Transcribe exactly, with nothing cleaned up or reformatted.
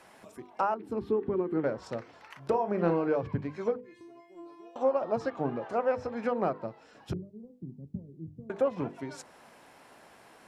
alza sopra la traversa, dominano gli ospiti che colpiscono la seconda traversa di giornata. Sulla ribattuta poi il solito Zuffi